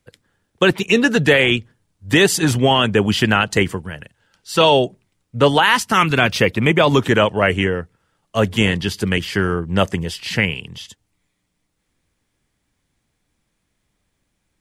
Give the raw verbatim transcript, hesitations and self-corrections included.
But at the end of the day, this is one that we should not take for granted. So the last time that I checked, and maybe I'll look it up right here again just to make sure nothing has changed.